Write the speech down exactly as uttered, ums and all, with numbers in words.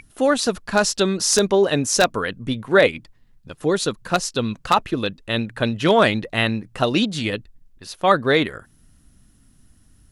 Force of custom simple and separate be great. The force of custom copulate and conjoined and collegiate is far greater.